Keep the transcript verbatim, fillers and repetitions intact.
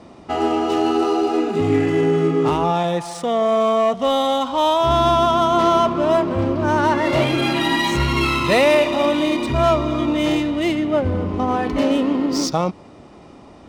I saw the harbor lights. They only told me we were parting. Some